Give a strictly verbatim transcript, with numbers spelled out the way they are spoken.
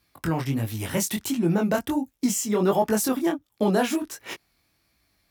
Planche du navire, reste-t-il le même bateau? Ici, on ne remplace rien, on ajoute.